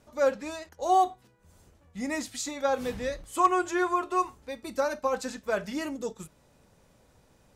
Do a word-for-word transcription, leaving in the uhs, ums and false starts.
verdi. Hop. Yine hiçbir şey vermedi. Sonuncuyu vurdum ve bir tane parçacık verdi. yirmi dokuz.